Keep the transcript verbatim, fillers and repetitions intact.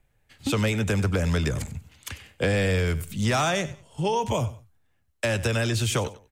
som er en af dem, der bliver anmeldt i aften. Øh, jeg håber, at den er lige så sjov,